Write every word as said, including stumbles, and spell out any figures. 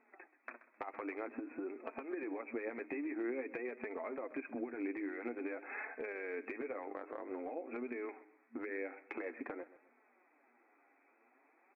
bare for længere tid siden. Og sådan vil det jo også være med det, vi hører i dag. Jeg tænker, hold da op, det skuer der lidt i ørerne, det der. Øh, det vil der jo, altså om nogle år, så vil det jo være klassikerne.